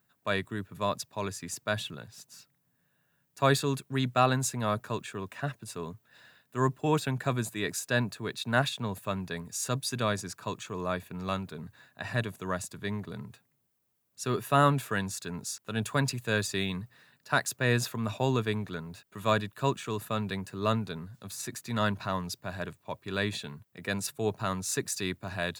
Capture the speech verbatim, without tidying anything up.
by a group of arts policy specialists. Titled Rebalancing Our Cultural Capital, the report uncovers the extent to which national funding subsidises cultural life in London ahead of the rest of England. So it found, for instance, that in twenty thirteen, taxpayers from the whole of England provided cultural funding to London of sixty-nine pounds per head of population, against four pounds sixty per head